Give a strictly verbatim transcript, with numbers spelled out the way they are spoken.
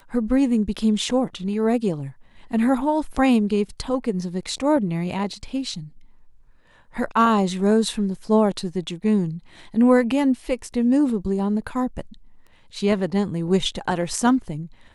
Her breathing became short and irregular, and her whole frame gave tokens of extraordinary agitation. Her eyes rose from the floor to the dragoon, and were again fixed immovably on the carpet. She evidently wished to utter something,